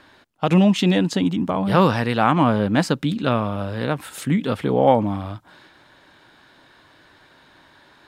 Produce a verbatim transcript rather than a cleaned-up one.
Har du nogle generende ting i din baghave? Jo, det larmer masser af biler, eller fly, der flyver over mig.